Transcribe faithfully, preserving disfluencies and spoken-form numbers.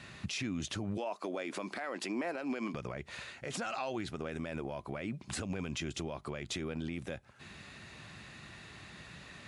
choose to walk away from parenting, men and women, by the way. It's not always, by the way, the men that walk away. Some women choose to walk away too and leave the